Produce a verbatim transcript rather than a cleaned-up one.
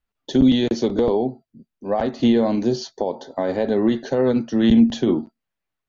Two years ago, right here on this spot, I had a recurrent dream too.